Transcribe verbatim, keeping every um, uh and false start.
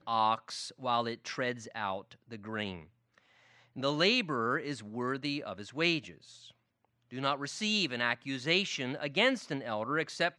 ox while it treads out the grain. And the laborer is worthy of his wages. Do not receive an accusation against an elder except